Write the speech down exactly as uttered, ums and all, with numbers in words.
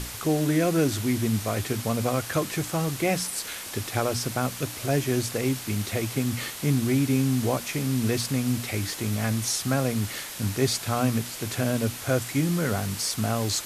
Like all the others, we've invited one of our Culturefile guests to tell us about the pleasures they've been taking in reading, watching, listening, tasting and smelling. And this time it's the turn of perfumer and smells